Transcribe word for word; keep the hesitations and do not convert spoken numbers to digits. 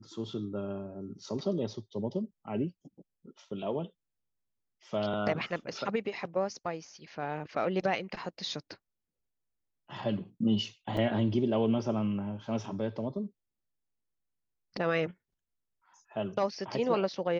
صوص ال- الصلصه اللي هي صوص طماطم عادي في الاول. ف... طيب احنا ف... اصحابي بيحبوها سبايسي، ف... فقول لي بقى امتى احط الشطة. حلو ماشي. ه- هنجيب الاول مثلا خمس حبايات طماطم. تمام. حلو. متوسطين هاتي ولا بقى. صغيرين؟